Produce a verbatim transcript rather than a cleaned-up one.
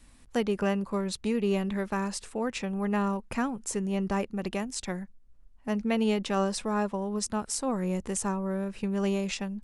Lady Glencore's beauty and her vast fortune were now counts in the indictment against her, and many a jealous rival was not sorry at this hour of humiliation.